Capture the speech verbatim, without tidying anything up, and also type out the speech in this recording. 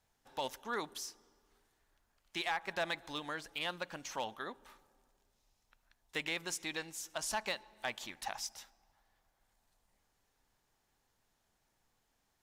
both groups, the academic bloomers and the control group, they gave the students a second I Q test.